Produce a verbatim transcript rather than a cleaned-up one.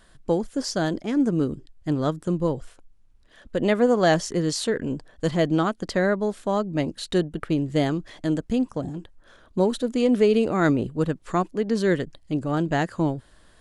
both the sun and the moon, and loved them both. But nevertheless it is certain that had not the terrible fog bank stood between them and the Pink Land, most of the invading army would have promptly deserted and gone back home.